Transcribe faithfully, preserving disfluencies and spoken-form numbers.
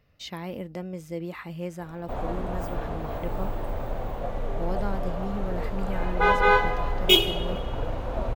شعائر دم الذبيحة هذا على قرون مذبح المحرقة، ووضع دهنه ولحمه على المذبح لتحترق النار.